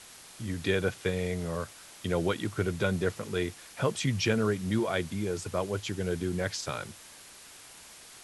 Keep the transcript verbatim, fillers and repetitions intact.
you did a thing or, you know, what you could have done differently helps you generate new ideas about what you're gonna do next time.